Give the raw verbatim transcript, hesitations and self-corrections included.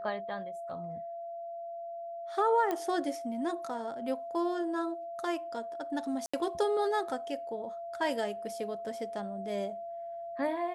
かれたんですか、もう。ハワイ、そうですね。なんか旅行何回か、あとなんかまあ仕事もなんか結構海外行く仕事してたので、へえ。